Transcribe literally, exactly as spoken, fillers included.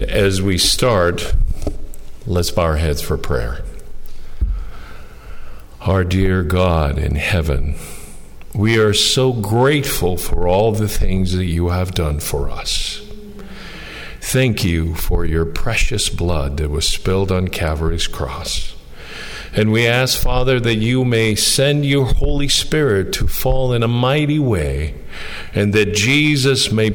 As we start, let's bow our heads for prayer. Our dear God in heaven, we are so grateful for all the things that you have done for us. Thank you for your precious blood that was spilled on Calvary's cross. And we ask, Father, that you may send your Holy Spirit to fall in a mighty way, and that Jesus may